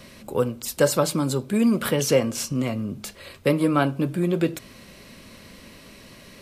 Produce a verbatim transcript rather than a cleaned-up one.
Und das, was man so Bühnenpräsenz nennt, wenn jemand eine Bühne betritt,